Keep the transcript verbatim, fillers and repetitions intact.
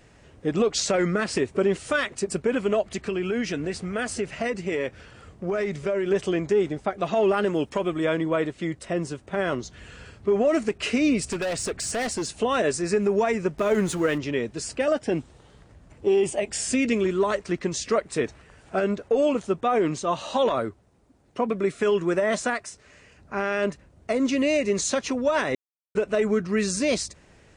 It looks so massive, but in fact it's a bit of an optical illusion. This massive head here weighed very little indeed. In fact, the whole animal probably only weighed a few tens of pounds. But one of the keys to their success as flyers is in the way the bones were engineered. The skeleton is exceedingly lightly constructed, and all of the bones are hollow, probably filled with air sacs, and engineered in such a way that they would resist